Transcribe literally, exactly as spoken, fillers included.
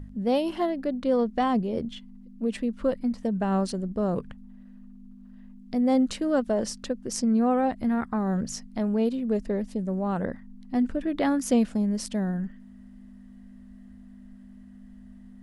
They had a good deal of baggage, which we put into the bows of the boat, and then two of us took the Señora in our arms, and waded with her through the water, and put her down safely in the stern.